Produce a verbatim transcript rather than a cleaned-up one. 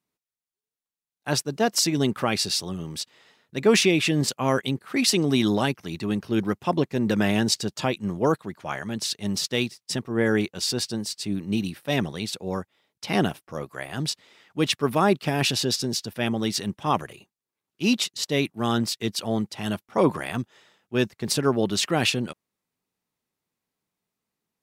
As the debt ceiling crisis looms, negotiations are increasingly likely to include Republican demands to tighten work requirements in state temporary assistance to needy families, or TANF programs, which provide cash assistance to families in poverty. Each state runs its own TANF program with considerable discretion